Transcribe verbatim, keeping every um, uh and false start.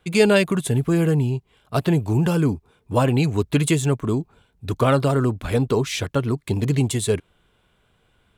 రాజకీయ నాయకుడు చనిపోయాడని అతని గూండాలు వారిని ఒత్తిడి చేసినప్పుడు దుకాణదారులు భయంతో షట్టర్లు కిందికి దించేశారు.